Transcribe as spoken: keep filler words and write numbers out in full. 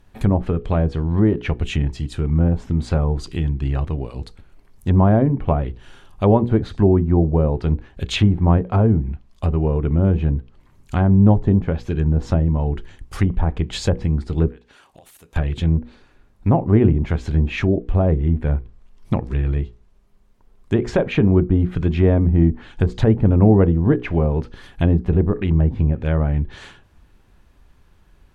can offer the players a rich opportunity to immerse themselves in the other world. In my own play, I want to explore your world and achieve my own otherworld immersion. I am not interested in the same old pre-packaged settings delivered off the page, and not really interested in short play either. Not really. The exception would be for the G M who has taken an already rich world and is deliberately making it their own.